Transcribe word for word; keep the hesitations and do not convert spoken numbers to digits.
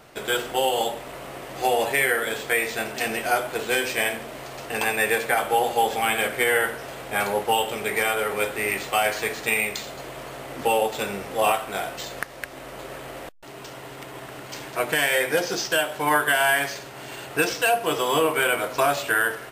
This bolt hole here is facing in the up position, and then they just got bolt holes lined up here, and we'll bolt them together with these five sixteenths bolts and lock nuts. Okay, this is step four, guys. This step was a little bit of a cluster.